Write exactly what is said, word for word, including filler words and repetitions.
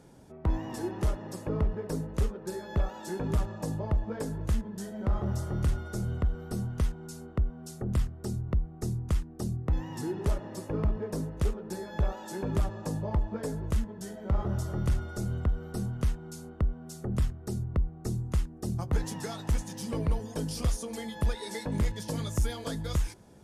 I bet you got it twisted, you don't know who to trust. So many player hating niggas trying to sound like us.